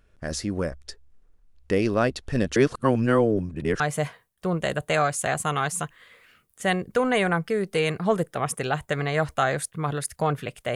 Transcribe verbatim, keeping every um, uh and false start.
as he wept. Daylight penetrated se tunteita teoissa ja sanoissa. Sen tunnejunan kyytiin holtittomasti lähteminen johtaa just mahdollisesti konflikteihin.